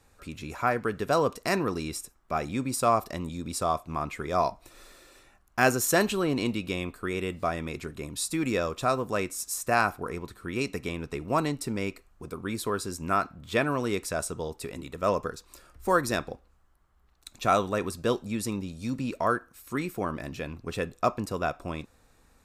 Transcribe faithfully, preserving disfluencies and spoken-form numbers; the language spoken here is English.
R P G hybrid developed and released by Ubisoft and Ubisoft Montreal. As essentially an indie game created by a major game studio, Child of Light's staff were able to create the game that they wanted to make with the resources not generally accessible to indie developers. For example, Child of Light was built using the UbiArt Freeform engine, which had up until that point